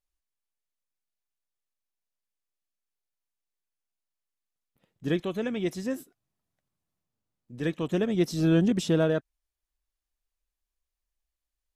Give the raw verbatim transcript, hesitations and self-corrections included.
Direkt otele mi geçeceğiz? Direkt otele mi geçeceğiz önce bir şeyler yap.